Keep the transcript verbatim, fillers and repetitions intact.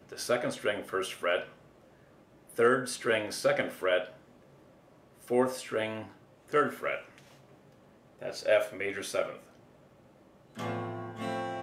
the second string first fret, third string second fret, fourth string third fret. That's F major seventh.